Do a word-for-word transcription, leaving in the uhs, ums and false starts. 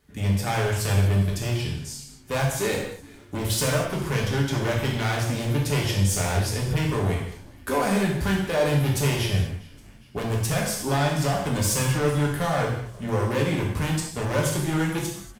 the entire set of invitations. That's it. We've set up the printer to recognize the invitation size and paperweight. Go ahead and print that invitation. When the text lines up in the center of your card, you are ready to print the rest of your invitation.